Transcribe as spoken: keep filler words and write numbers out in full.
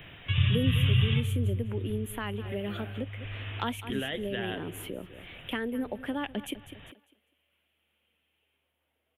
Linç'le birleşince de bu iyimserlik ve rahatlık aşk ilişkilerine yansıyor. Kendini o kadar açık